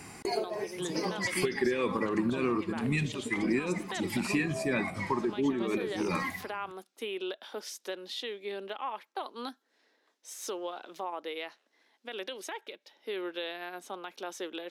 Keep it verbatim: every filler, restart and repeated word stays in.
Fue creado para brindar ordenamiento, seguridad y eficiencia al transporte público de la ciudad. Fram till hösten tjugo arton så var det väldigt osäkert hur sådana klausuler